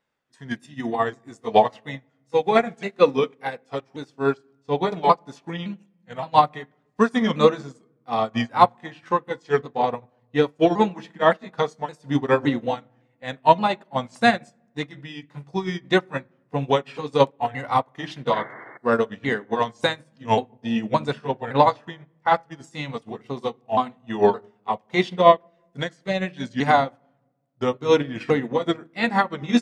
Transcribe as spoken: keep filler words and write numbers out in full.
between the T U Is is the lock screen. So I'll go ahead and take a look at TouchWiz first. So I'll go ahead and lock the screen and unlock it. First thing you'll notice is uh, these application shortcuts here at the bottom. You have four of them, which you can actually customize to be whatever you want. And unlike on Sense, they can be completely different from what shows up on your application dock right over here. Where on Sense, you know, the ones that show up on your lock screen have to be the same as what shows up on your application dock. The next advantage is you have the ability to show your weather and have a news